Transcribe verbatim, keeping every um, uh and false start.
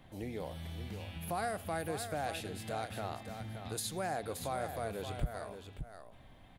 New York, New York. Firefighters Fashions dot com, the swag of firefighters apparel.